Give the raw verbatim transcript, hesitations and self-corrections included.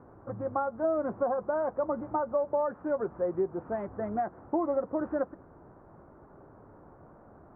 I'm gonna get my gun and step back. I'm gonna get my gold bar silver. They did the same thing there. Ooh, they're gonna put us in a